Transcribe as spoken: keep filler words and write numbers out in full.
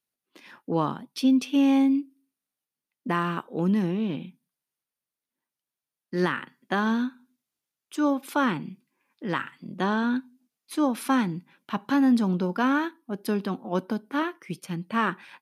我今天 나 오늘 懒得做饭懒得做饭밥하는 정도가 어쩔 정 어떻다 귀찮다